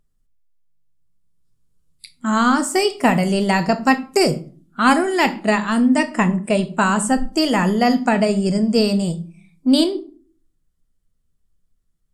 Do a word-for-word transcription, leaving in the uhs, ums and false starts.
ஆசை கடலில் அகப்பட்டு அருளற்ற அந்த கண்கை பாசத்தில் அல்லல் பட இருந்தேனே, நின்